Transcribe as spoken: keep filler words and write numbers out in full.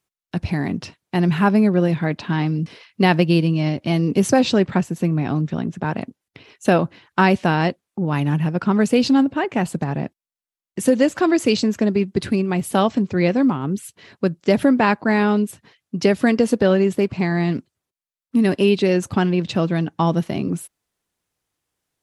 a parent, and I'm having a really hard time navigating it and especially processing my own feelings about it. So I thought, why not have a conversation on the podcast about it? So this conversation is going to be between myself and three other moms with different backgrounds, different disabilities they parent, you know, ages, quantity of children, all the things.